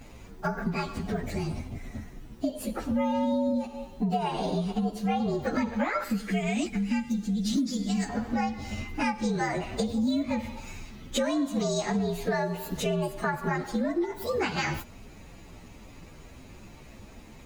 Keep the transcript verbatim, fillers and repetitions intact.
Welcome back to Brooklyn. It's a gray day, and it's rainy, but my grass is grey. I'm happy to be drinking out of my happy mug. If you have joined me on these vlogs during this past month, you will have not seen my house.